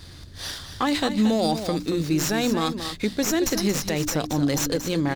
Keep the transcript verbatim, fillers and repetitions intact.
I heard more from Uvi Zema, who presented his data on this at the American